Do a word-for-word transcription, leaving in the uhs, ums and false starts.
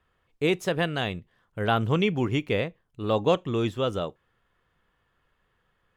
eight seven nine ৰান্ধনী বুঢ়ীকে লগত লৈ যোৱা যাওক